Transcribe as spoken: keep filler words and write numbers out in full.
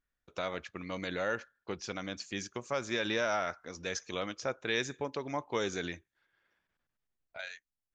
eu tava, tipo, no meu melhor condicionamento físico, eu fazia ali a, os dez quilômetros a treze ponto alguma coisa ali.